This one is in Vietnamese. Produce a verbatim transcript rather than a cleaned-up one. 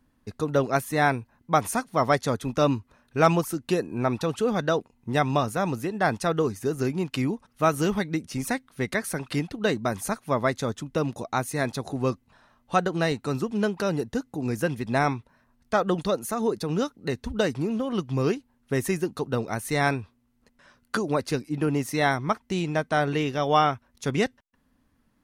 Cộng đồng a sê an, bản sắc và vai trò trung tâm là một sự kiện nằm trong chuỗi hoạt động nhằm mở ra một diễn đàn trao đổi giữa giới nghiên cứu và giới hoạch định chính sách về các sáng kiến thúc đẩy bản sắc và vai trò trung tâm của a sê an trong khu vực. Hoạt động này còn giúp nâng cao nhận thức của người dân Việt Nam, tạo đồng thuận xã hội trong nước để thúc đẩy những nỗ lực mới về xây dựng cộng đồng a sê an. Cựu Ngoại trưởng Indonesia Marty Natalegawa cho biết,